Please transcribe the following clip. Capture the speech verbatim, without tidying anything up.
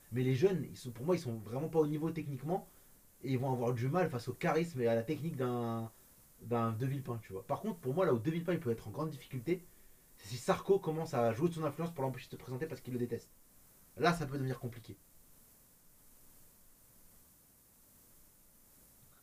Mais les jeunes, ils sont, pour moi, ils sont vraiment pas au niveau techniquement. Et ils vont avoir du mal face au charisme et à la technique d'un d'un De Villepin, tu vois. Par contre, pour moi, là où De Villepin il peut être en grande difficulté, c'est si Sarko commence à jouer de son influence pour l'empêcher de se présenter parce qu'il le déteste. Là, ça peut devenir compliqué.